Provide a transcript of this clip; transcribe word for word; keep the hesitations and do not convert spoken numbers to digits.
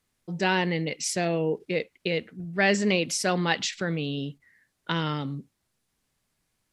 done. And it's so, it, it resonates so much for me. Um,